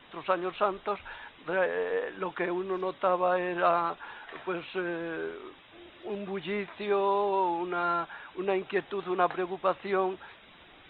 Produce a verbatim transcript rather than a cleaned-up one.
otros años santos, eh, lo que uno notaba era pues eh, un bullicio, una, una inquietud, una preocupación